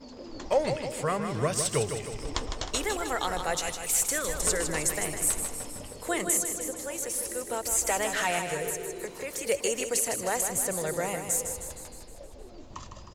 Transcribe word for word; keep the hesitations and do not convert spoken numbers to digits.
Only from Rust-Oleum. Even when we're on a budget, we still deserve nice things. Quince is a place to scoop up stunning high-end goods for fifty to eighty percent less than similar brands.